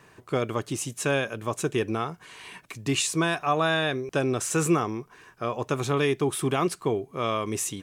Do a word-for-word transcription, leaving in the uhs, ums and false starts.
dva tisíce dvacet jedna. Když jsme ale ten seznam otevřeli tou súdánskou misí,